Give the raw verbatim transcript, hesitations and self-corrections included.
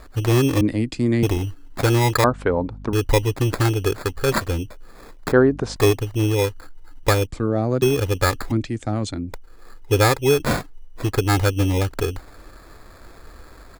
Again in eighteen eighty, General Garfield, the Republican candidate for president, carried the state of New York by a plurality of about twenty thousand, without which he could not have been elected.